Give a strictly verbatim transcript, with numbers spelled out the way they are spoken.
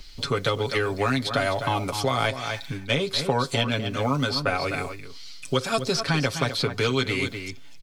to a double ear wearing style on the fly makes for an enormous value. Without this kind of flexibility,